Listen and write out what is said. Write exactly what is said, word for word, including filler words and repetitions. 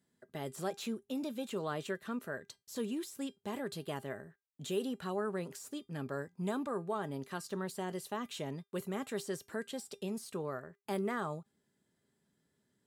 Beds let you individualize your comfort, so you sleep better together. J D Power ranks Sleep Number number one in customer satisfaction with mattresses purchased in-store. And now,